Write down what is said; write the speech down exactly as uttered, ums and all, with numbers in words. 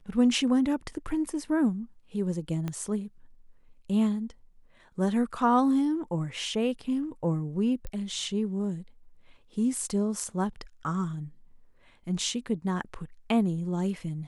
But when she went up to the prince's room, he was again asleep, and, let her call him or shake him or weep as she would, he still slept on, and she could not put any life in